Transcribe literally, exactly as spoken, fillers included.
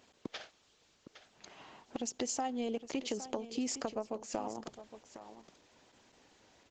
расписание электричек с балтийского вокзала